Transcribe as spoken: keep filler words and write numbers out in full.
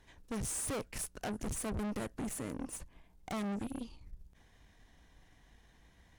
The sixth of the seven deadly sins, envy.